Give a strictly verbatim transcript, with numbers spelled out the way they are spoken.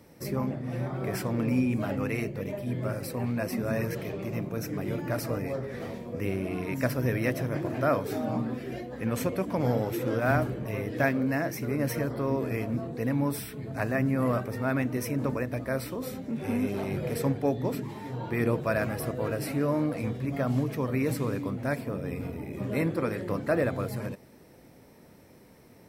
que son Lima, Loreto, Arequipa, son las ciudades que tienen pues mayor caso de, de casos de V I H reportados, ¿no? Nosotros como ciudad de Tacna, si bien es cierto, eh, tenemos al año aproximadamente ciento cuarenta casos, eh, que son pocos, pero para nuestra población implica mucho riesgo de contagio de, dentro del total de la población.